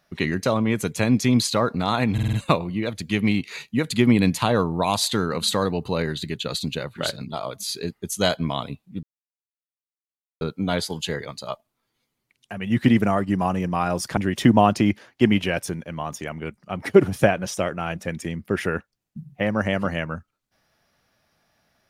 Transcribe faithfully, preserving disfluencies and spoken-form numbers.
Okay, you're telling me it's a ten-team start nine? No, you have to give me you have to give me an entire roster of startable players to get Justin Jefferson. Right. No, it's it, it's that and Monty. A nice little cherry on top. I mean, you could even argue Monty and Miles. Country to Monty. Give me Jets and, and Monty. I'm good. I'm good with that in a start nine, ten team for sure. Hammer, hammer, hammer.